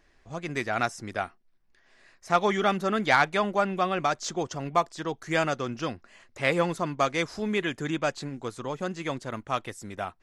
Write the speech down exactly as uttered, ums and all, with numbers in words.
확인되지 않았습니다. 사고 유람선은 야경 관광을 마치고 정박지로 귀환하던 중 대형 선박에 후미를 들이받친 것으로 현지 경찰은 파악했습니다.